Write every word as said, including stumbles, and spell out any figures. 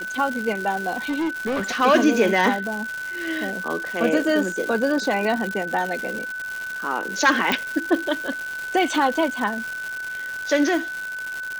超级简单的，哦、超级简单。对 ，OK， 我这次我这次选一个很简单的给你。好，上海。再差再差。深圳。